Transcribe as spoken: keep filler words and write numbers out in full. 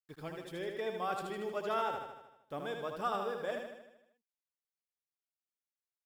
ખંડ છે કે માછલીનું બજાર? તમે બધા હવે બેન